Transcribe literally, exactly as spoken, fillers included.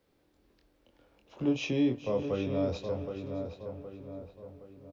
включи папа и настя